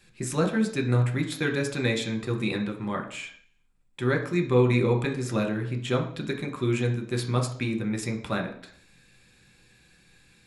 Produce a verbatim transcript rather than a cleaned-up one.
His letters did not reach their destination till the end of March. Directly Bodhi opened his letter, he jumped to the conclusion that this must be the missing planet.